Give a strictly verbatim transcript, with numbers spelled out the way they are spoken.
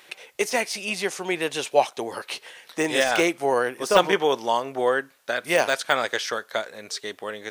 it's actually easier for me to just walk to work than yeah. to skateboard. Well, some people with longboard, that, yeah. that's kind of like a shortcut in skateboarding.